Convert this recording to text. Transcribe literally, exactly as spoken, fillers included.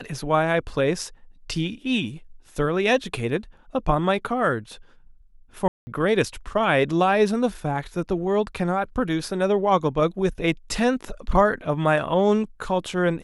is why I place T E, thoroughly educated, upon my cards. For my greatest pride lies in the fact that the world cannot produce another Wogglebug with a tenth part of my own culture and